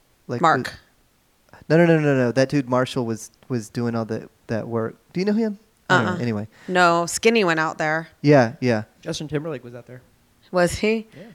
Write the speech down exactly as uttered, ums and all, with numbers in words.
Like Mark. The, no, no, no, no, no. That dude Marshall was was doing all the that work. Do you know him? Uh-uh. Anyway. No, Skinny went out there. Yeah, yeah. Justin Timberlake was out there. Was he? Yeah.